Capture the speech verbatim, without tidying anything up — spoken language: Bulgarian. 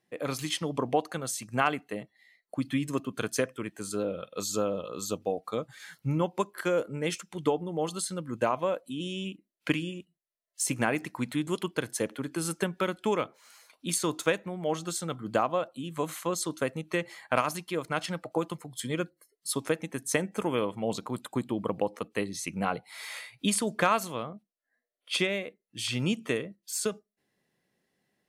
различна обработка на сигналите, които идват от рецепторите за, за, за болка, но пък нещо подобно може да се наблюдава и при сигналите, които идват от рецепторите за температура. И съответно може да се наблюдава и в съответните разлики в начина, по който функционират съответните центрове в мозъка, които, които обработват тези сигнали. И се оказва, че жените са